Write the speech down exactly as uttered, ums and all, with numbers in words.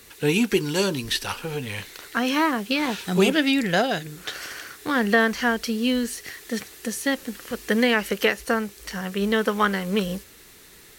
Now, you've been learning stuff, haven't you? I have, yeah. And well, what have you learned? Well, I learned how to use the the serpent foot. The name I forget sometimes, but you know the one I mean.